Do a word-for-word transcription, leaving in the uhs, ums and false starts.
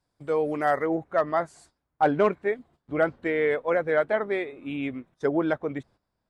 una rebusca más al norte durante horas de la tarde y según las condiciones